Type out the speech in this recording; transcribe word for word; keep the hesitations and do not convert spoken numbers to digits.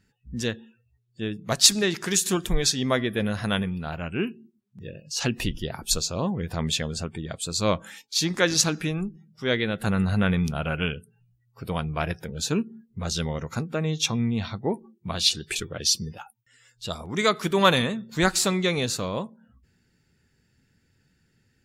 이제, 이제 마침내 그리스도를 통해서 임하게 되는 하나님 나라를 이제 살피기에 앞서서, 우리 다음 시간에 살피기에 앞서서 지금까지 살핀 구약에 나타난 하나님 나라를 그동안 말했던 것을 마지막으로 간단히 정리하고 마실 필요가 있습니다. 자, 우리가 그동안에 구약 성경에서